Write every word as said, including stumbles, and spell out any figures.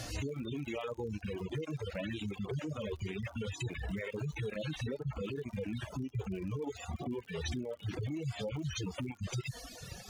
Siendo un diálogo entre el gobierno israelí y el gobierno de la autoridad palestina, y agregó que Israel se debe poder entender junto con el nuevo futuro palestino y también por un sentido.